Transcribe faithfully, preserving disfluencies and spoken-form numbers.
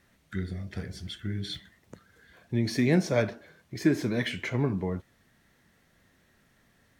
goes on, tighten some screws. And you can see inside, you can see there's some extra terminal board.